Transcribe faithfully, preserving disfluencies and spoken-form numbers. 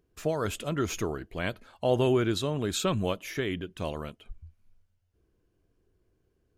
Forest understory plant, although it is only somewhat shade-tolerant.